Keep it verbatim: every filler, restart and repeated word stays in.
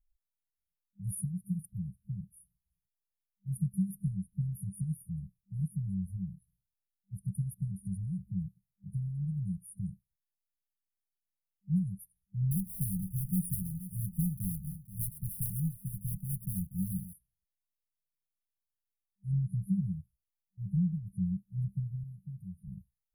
The first response takes. If the task is unsuccessful, nothing will help. If the task does not help, then you will stop. Next, we look for the paper file and the program that the file for the paper file is. We are confirmed. The program file and the program paper file.